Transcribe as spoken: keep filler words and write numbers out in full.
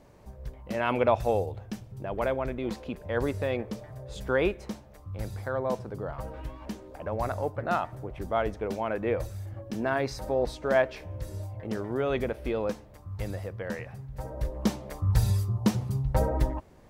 and I'm gonna hold. Now what I wanna do is keep everything straight and parallel to the ground. I don't wanna open up, which your body's gonna wanna do. Nice full stretch, and you're really gonna feel it in the hip area.